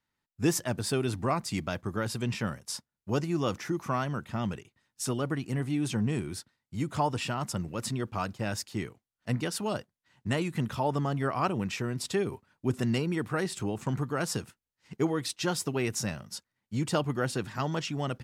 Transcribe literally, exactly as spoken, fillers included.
This episode is brought to you by Progressive Insurance. Whether you love true crime or comedy, celebrity interviews or news, you call the shots on what's in your podcast queue. And guess what? Now you can call them on your auto insurance too with the Name Your Price tool from Progressive. It works just the way it sounds. You tell Progressive how much you want to pay